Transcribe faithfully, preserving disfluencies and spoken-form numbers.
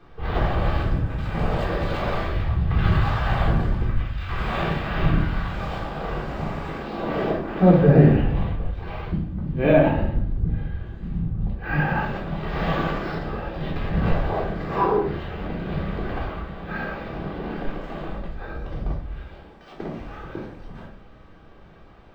Okay. Yeah.